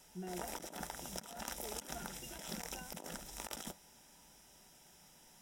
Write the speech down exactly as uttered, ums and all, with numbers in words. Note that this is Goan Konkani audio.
मैडम